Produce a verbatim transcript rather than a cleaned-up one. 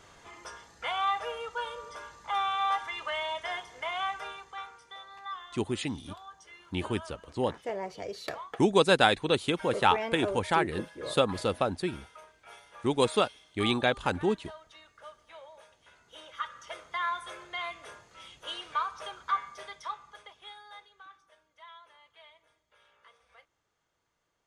就会是你，你会怎么做呢？再来下一首。如果在歹徒的胁迫下被迫杀人，算不算犯罪呢？如果算，又应该判多久？